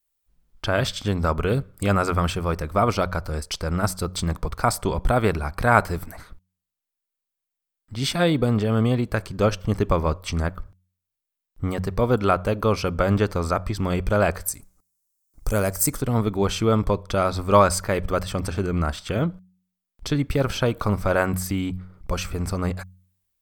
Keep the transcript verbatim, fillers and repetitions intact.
Cześć, dzień dobry. Ja nazywam się Wojtek Wawrzak, a to jest czternasty odcinek podcastu o prawie dla kreatywnych. Dzisiaj będziemy mieli taki dość nietypowy odcinek. Nietypowy dlatego, że będzie to zapis mojej prelekcji. Prelekcji, którą wygłosiłem podczas WroEscape dwa tysiące siedemnaście, czyli pierwszej konferencji poświęconej